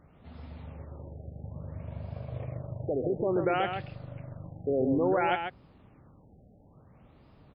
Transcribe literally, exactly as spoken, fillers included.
Got a hook on the back, and no rack.